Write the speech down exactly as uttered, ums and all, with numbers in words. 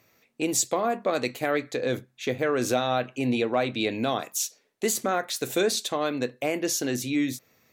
Inspired by the character of Scheherazade in the Arabian Nights, this marks the first time that Anderson has used